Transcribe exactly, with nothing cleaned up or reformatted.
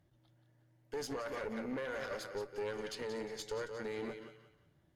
Bismarck had a manor house built there retaining the historic name